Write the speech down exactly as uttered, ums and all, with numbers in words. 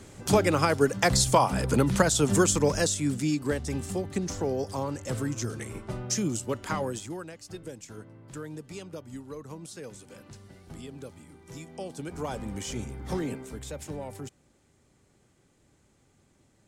Plug-in hybrid X five, an impressive, versatile S U V granting full control on every journey. Choose what powers your next adventure during the B M W Road Home Sales Event. B M W, the ultimate driving machine. Hurry in for exceptional offers.